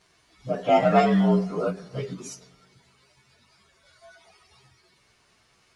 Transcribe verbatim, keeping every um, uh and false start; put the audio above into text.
The caravan moved toward the east.